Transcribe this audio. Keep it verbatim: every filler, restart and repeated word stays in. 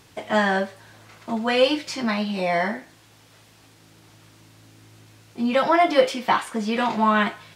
of a wave to my hair. And you don't want to do it too fast because you don't want